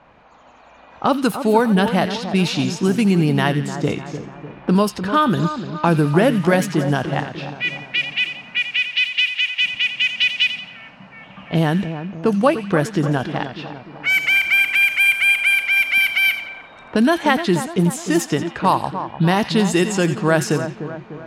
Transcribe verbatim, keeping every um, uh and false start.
Of the four nuthatch species living in the United States, the most common are the red-breasted nuthatch and the white-breasted nuthatch. The nuthatch's insistent call matches its aggressive